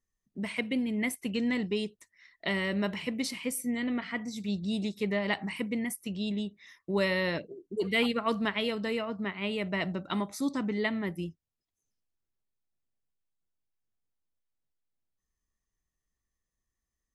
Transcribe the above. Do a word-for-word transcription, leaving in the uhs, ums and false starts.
بحب ان الناس تجيلنا البيت. آه ما بحبش احس ان انا ما حدش بيجيلي كده، لا بحب الناس تجيلي و... وده يقعد معايا وده يقعد معايا، ب... ببقى مبسوطة باللمة دي.